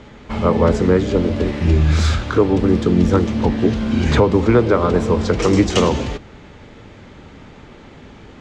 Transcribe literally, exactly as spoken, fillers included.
라고 말씀을 해주셨는데 예. 그 부분이 좀 인상 깊었고 예. 저도 훈련장 안에서 진짜 경기처럼